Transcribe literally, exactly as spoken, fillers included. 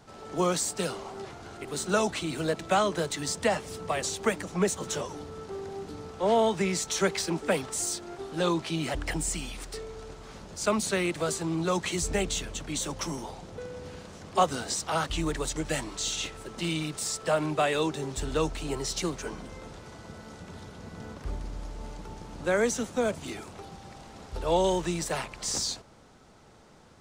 Worse still, it was Loki who led Balder to his death by a sprig of mistletoe. All these tricks and feints Loki had conceived. Some say it was in Loki's nature to be so cruel. Others argue it was revenge for deeds done by Odin to Loki and his children. There is a third view, that all these acts